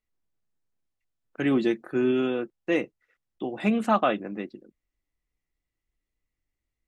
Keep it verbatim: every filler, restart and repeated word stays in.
그리고 이제 그때 또 행사가 있는데 이제